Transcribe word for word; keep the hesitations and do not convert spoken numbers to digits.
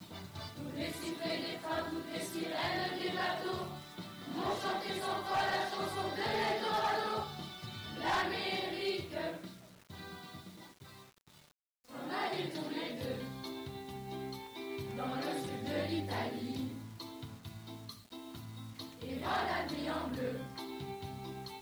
Tous les sifflets, les trains, les sirènes du bateau m'ont chanté sans foi la chanson de l'Eldorado, l'Amérique. On allait tous les deux dans le sud de l'Italie, et voilà la nuit en bleu.